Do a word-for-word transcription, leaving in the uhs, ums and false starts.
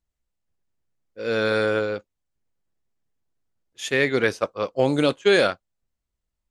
Ee, Şeye göre hesapla. on gün atıyor ya.